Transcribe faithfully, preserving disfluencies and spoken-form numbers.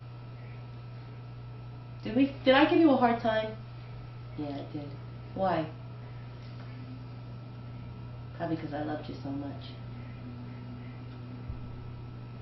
Did we? Did I give you a hard time? Yeah, I did. Why? Probably because I loved you so much.